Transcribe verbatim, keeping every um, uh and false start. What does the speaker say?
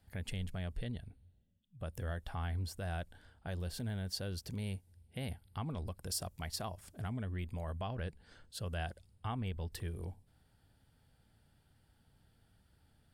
going to change my opinion. But there are times that I listen and it says to me, hey, I'm going to look this up myself and I'm going to read more about it so that I'm able to